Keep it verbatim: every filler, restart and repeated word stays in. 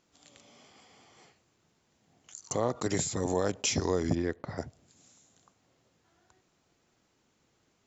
как рисовать человека